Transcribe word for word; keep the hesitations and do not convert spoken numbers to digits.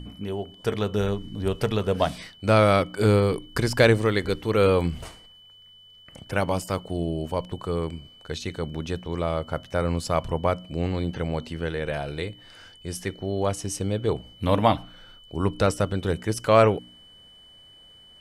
e o târlă de, e o târlă de bani. Da, crezi că are vreo legătură treaba asta cu faptul că, că știi că bugetul la capitală nu s-a aprobat? Unul dintre motivele reale este cu A S S M B-ul. Normal. Cu lupta asta pentru el. Crezi că are